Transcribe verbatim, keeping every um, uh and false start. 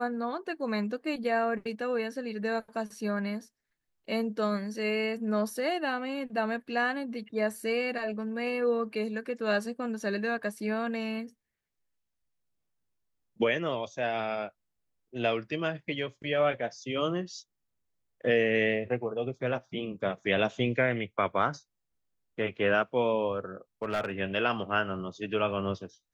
Pues no, te comento que ya ahorita voy a salir de vacaciones, entonces no sé, dame, dame planes de qué hacer, algo nuevo, qué es lo que tú haces cuando sales de vacaciones. Bueno, o sea, la última vez que yo fui a vacaciones, eh, recuerdo que fui a la finca, fui a la finca de mis papás, que queda por, por la región de La Mojana, no sé si tú la conoces.